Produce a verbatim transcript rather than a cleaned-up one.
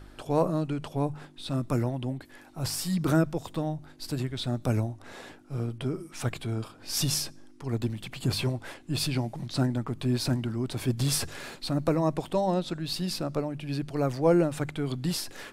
trois, un, deux, trois, c'est un palan donc à six brins portants, c'est-à-dire que c'est un palan euh, de facteur six pour la démultiplication. Ici j'en compte cinq d'un côté, cinq de l'autre, ça fait dix. C'est un palan important, hein, celui-ci, c'est un palan utilisé pour la voile, un facteur dix